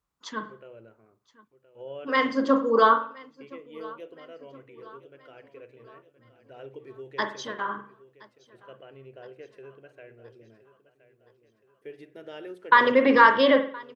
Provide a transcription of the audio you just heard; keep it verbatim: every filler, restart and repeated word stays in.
अच्छा। छोटा वाला, हाँ। और मैंने सोचा पूरा। ठीक है, ये हो गया तुम्हारा रॉ मटेरियल जो तुम्हें काट के रख लेना है। दाल को भिगो के अच्छे से, अच्छा, उसका पानी निकाल के अच्छे से तुम्हें साइड में रख लेना है। फिर जितना दाल है उसका पानी में भिगा के रख